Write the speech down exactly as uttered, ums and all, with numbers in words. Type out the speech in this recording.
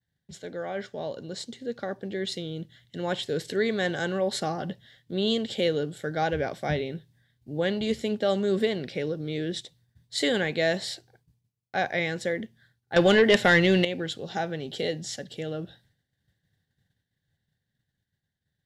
the garage wall and listened to the carpenter singing and watched those three men unroll sod, me and Caleb forgot about fighting. When do you think they'll move in? Caleb mused. Soon, I guess, I, I answered. I wondered if our new neighbors will have any kids, said Caleb.